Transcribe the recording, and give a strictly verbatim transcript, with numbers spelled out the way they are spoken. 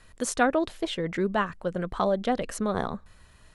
The startled Fisher drew back with an apologetic smile.